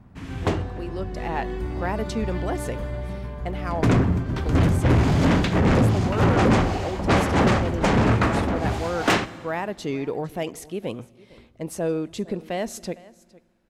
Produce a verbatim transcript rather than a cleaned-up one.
We looked at gratitude and blessing, and how blessing is the word in the Old Testament that is used for that word gratitude or thanksgiving. And so to confess to